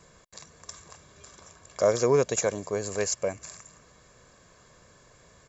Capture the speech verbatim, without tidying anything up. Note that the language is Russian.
как зовут эту черненькую из всп